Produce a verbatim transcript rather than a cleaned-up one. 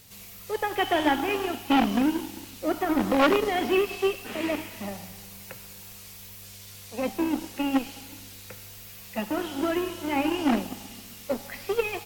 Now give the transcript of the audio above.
όταν καταλαβαίνει ο φίλος, όταν μπορεί να ζήσει ελεύθερα. Γιατί η ποίηση, καθώς μπορεί να είναι οξύ